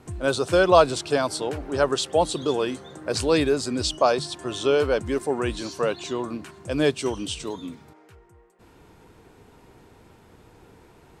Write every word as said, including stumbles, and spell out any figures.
And as the third largest council, we have responsibility as leaders in this space to preserve our beautiful region for our children and their children's children.